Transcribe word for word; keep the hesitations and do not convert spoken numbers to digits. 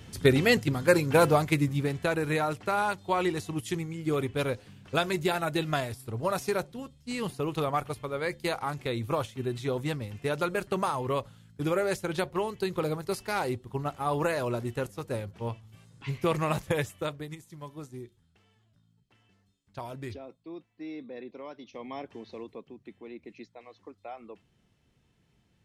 esperimenti magari in grado anche di diventare realtà, quali le soluzioni migliori per la mediana del maestro. Buonasera a tutti, un saluto da Marco Spadavecchia, anche ai Vrosci in regia ovviamente, e ad Alberto Mauro, che dovrebbe essere già pronto in collegamento Skype con un'aureola di terzo tempo intorno alla testa, benissimo così. Ciao Albi. Ciao a tutti, ben ritrovati, ciao Marco, un saluto a tutti quelli che ci stanno ascoltando.